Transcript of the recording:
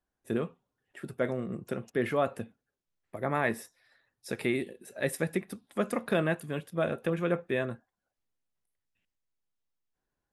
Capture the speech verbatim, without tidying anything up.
entendeu? Tipo, tu pega um trampo P J, paga mais. Só que aí, aí você vai ter que tu vai trocando, né? Tu vê onde tu vai, até onde vale a pena.